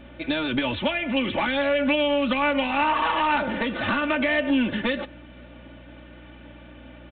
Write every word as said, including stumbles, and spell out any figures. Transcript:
Now they'll be all swine flu, swine flu, swine flu. Ah! It's Hamageddon. It's